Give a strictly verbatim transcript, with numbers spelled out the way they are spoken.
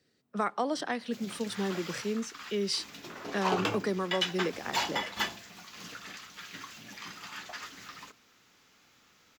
Waar alles eigenlijk volgens mij mee begint is... Um, Oké, okay, maar wat wil ik eigenlijk?